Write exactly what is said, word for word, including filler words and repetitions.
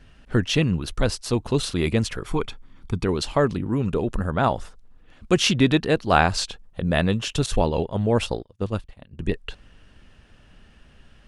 Her chin was pressed so closely against her foot that there was hardly room to open her mouth, but she did it at last, and managed to swallow a morsel of the left-hand bit.